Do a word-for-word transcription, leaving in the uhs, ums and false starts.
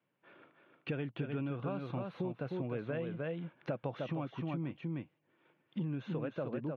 Car il te donnera sans faute à son réveil ta portion accoutumée. Il ne saurait tarder beaucoup.